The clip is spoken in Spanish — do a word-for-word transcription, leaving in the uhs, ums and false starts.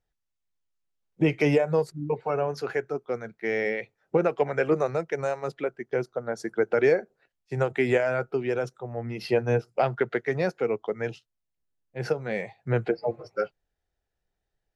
De que ya no solo fuera un sujeto con el que, bueno, como en el uno, ¿no? Que nada más platicas con la secretaria, sino que ya tuvieras como misiones, aunque pequeñas, pero con él. Eso me, me empezó a gustar.